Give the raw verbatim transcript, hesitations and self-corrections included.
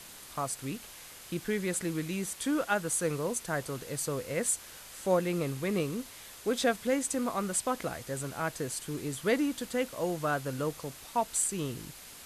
past week. He previously released two other singles titled S O S, Falling and Winning, which have placed him on the spotlight as an artist who is ready to take over the local pop scene.